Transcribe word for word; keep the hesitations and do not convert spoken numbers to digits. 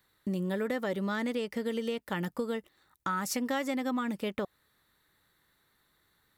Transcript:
നിങ്ങളുടെ വരുമാനരേഖകളിലെ കണക്കുകൾ ആശങ്കാജനകമാണ് കേട്ടോ.